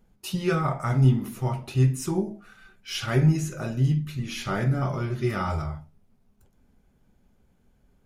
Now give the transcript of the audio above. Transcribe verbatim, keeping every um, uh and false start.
Tia animforteco ŝajnis al li pli ŝajna ol reala.